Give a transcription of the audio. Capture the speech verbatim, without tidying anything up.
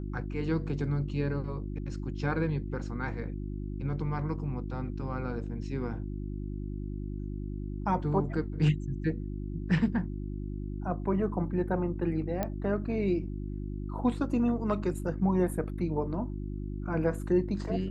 aquello que yo no quiero escuchar de mi personaje y no tomarlo como tanto a la defensiva. ¿Tú Apoyo, qué piensas? apoyo completamente la idea. Creo que justo tiene uno que es muy receptivo, ¿no? A las críticas. Sí,